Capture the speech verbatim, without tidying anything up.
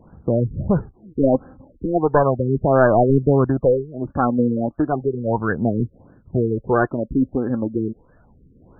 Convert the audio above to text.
So, yeah, it's never bummer, but it's alright. I love Oladipo, and it's time to, I think I'm getting over it now, for, for I can appreciate him again.